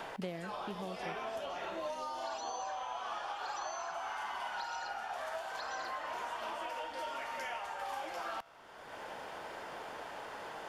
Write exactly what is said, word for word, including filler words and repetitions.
There he halted.